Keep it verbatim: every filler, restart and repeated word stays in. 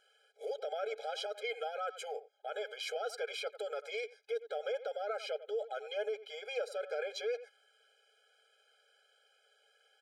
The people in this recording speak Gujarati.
હું તમારી ભાષાથી નારાજ છું અને વિશ્વાસ કરી શકતો નથી કે તમે તમારા શબ્દો અન્યને કેવી અસર કરે છે